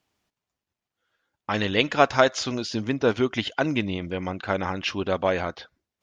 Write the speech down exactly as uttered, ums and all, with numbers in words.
Eine Lenkradheizung ist im Winter wirklich angenehm, wenn man keine Handschuhe dabei hat.